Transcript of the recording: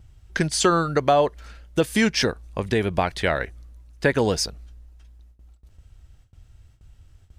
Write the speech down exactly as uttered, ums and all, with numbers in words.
concerned about the future of David Bakhtiari. Take a listen.